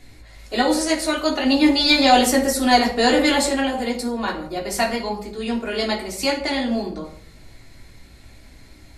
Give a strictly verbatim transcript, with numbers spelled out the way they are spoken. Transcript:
El abuso sexual contra niños, niñas y adolescentes es una de las peores violaciones a los derechos humanos y a pesar de que constituye un problema creciente en el mundo,